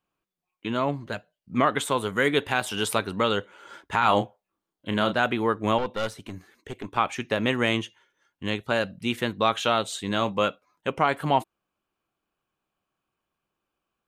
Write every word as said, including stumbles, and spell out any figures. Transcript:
You know, that Marc Gasol's a very good passer, just like his brother, Pau. You know, that'd be working well with us. He can pick and pop, shoot that mid-range. You know, he can play that defense, block shots, you know, but he'll probably come off